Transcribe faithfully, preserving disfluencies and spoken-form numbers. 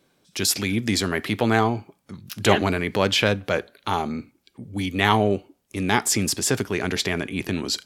just leave. These are my people now. Don't yeah. want any bloodshed. But um, we now, in that scene specifically, understand that Ethan was